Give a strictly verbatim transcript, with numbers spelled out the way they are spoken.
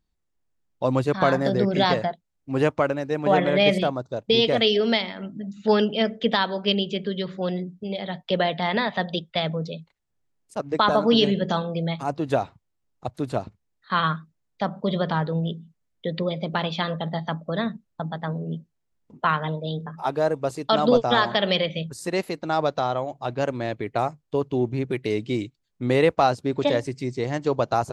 और मुझे हाँ पढ़ने तो दे, दूर ठीक रहा है। कर। मुझे पढ़ने दे, मुझे मेरा पढ़ने दे। डिस्टर्ब मत कर, ठीक देख है। रही हूँ मैं। फोन किताबों के नीचे तू जो फोन रख के बैठा है ना, सब दिखता है मुझे। सब दिखता है पापा ना को ये तुझे? भी बताऊंगी मैं। हाँ तू जा, अब तू जा। हाँ, सब कुछ बता दूंगी। जो तू ऐसे परेशान करता है सबको ना, सब बताऊंगी। पागल कहीं का। अगर बस और इतना दूर बता रहा हूँ, आकर मेरे से। सिर्फ इतना बता रहा हूँ, अगर मैं पिटा तो तू भी पिटेगी। मेरे पास भी कुछ चल। ऐसी चीजें हैं जो बता